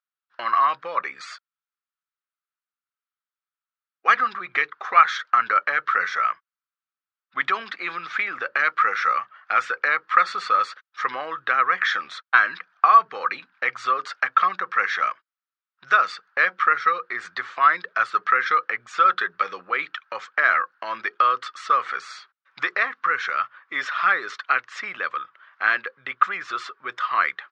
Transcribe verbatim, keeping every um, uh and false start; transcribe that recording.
on our bodies. Why don't we get crushed under air pressure? We don't even feel the air pressure as the air presses us from all directions and our body exerts a counter pressure. Thus, air pressure is defined as the pressure exerted by the weight of air on the Earth's surface. The air pressure is highest at sea level and decreases with height.